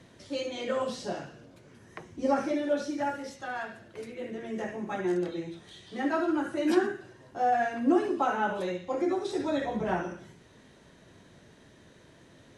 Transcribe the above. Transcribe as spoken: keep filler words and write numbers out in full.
generosa. Y la generosidad está evidentemente acompañándole. Me han dado una cena uh, no impagable, porque todo se puede comprar.